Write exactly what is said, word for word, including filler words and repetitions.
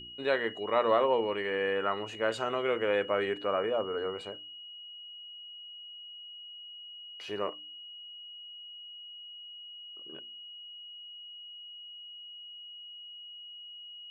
Tendría que currar o algo, porque la música esa no creo que le dé para vivir toda la vida, pero yo qué sé. Si lo...